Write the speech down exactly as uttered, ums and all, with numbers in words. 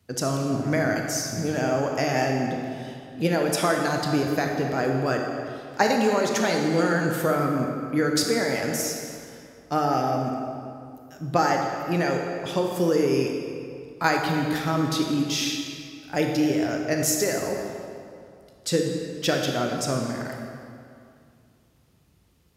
its own merits, you know, and, you know, it's hard not to be affected by what, I think you always try and learn from your experience, um, but, you know, hopefully I can come to each idea and still to judge it on its own merit.